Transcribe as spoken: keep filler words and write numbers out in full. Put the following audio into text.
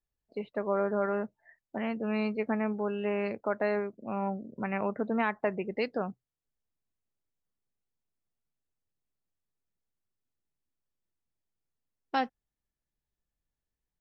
চেষ্টা করো ধরো, মানে তুমি যেখানে বললে কটায় উম, মানে ওঠো তুমি আটটার দিকে, তাই তো? আচ্ছা,